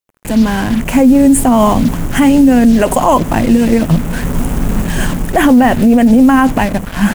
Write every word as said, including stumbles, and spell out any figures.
จะมาแค่ยื่นซองให้เงินแล้วก็ออกไปเลยอ่ะทำแบบนี้มันไม่มากไปหรอคะ